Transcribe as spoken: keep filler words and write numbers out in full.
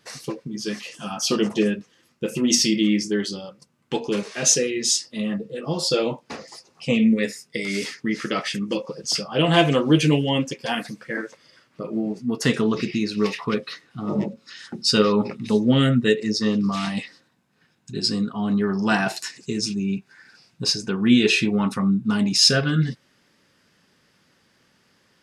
folk music, uh, sort of did the three C Ds. There's a booklet of essays, and it also came with a reproduction booklet. So I don't have an original one to kind of compare, but we'll, we'll take a look at these real quick. Um, so the one that is in my, that is in on your left is the, this is the reissue one from ninety-seven.